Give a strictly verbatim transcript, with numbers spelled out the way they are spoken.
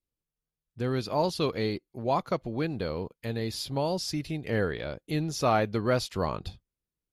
There is also a walk-up window and a small seating area inside the restaurant.